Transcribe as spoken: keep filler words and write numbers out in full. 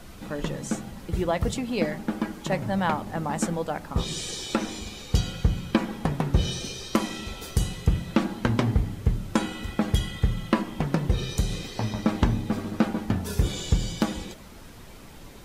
purchase. If you like what you hear, check them out at my symbol dot com.